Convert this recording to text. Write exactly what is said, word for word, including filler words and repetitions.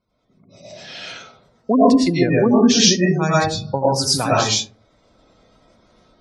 Und in der Unbeschnittenheit eures Fleisches.